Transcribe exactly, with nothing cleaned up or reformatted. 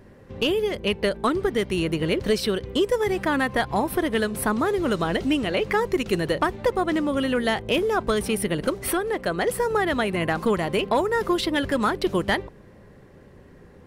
ഏഴ് എട്ട് ഒൻപത് തീയതികളിൽ തൃശൂർ ഇതുവരെ കാണാത്ത ഓഫറുകളും സമ്മാനങ്ങളുമാണ് നിങ്ങളെ കാത്തിരിക്കുന്നത്. പത്ത് പവന് മുകളിലുള്ള എല്ലാ പർച്ചേസുകൾക്കും സ്വർണ്ണക്കമ്മൽ സമ്മാനമായി നേടാം. കൂടാതെ ഓണാഘോഷങ്ങൾക്ക് മാറ്റുകൂട്ടാൻ